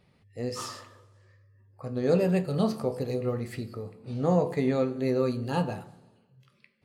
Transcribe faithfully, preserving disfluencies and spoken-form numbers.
Es cuando yo le reconozco que le glorifico, no que yo le doy nada.